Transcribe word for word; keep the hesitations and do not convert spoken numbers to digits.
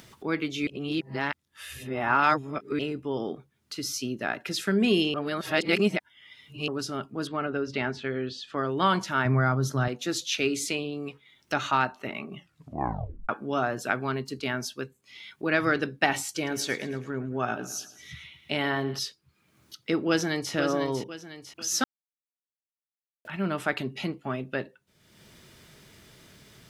Or did you need that able to see that? Because for me, he was was one of those dancers for a long time where I was like just chasing the hot thing. Wow. That was, I wanted to dance with whatever the best dancer in the room was. And it wasn't until, it wasn't, it wasn't until some, I don't know if I can pinpoint, but